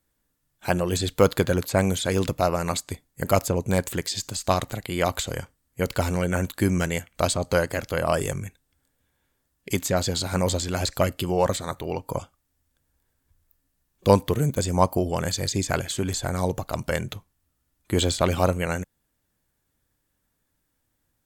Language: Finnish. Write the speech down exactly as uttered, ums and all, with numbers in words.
Hän oli siis pötkötellyt sängyssä iltapäivään asti ja katsellut Netflixistä Star Trekin jaksoja, jotka hän oli nähnyt kymmeniä tai satoja kertoja aiemmin. Itse asiassa hän osasi lähes kaikki vuorosanat ulkoa. Tonttu ryntäsi makuuhuoneeseen sisälle sylissään alpakan pentu. Kyseessä oli harvinainen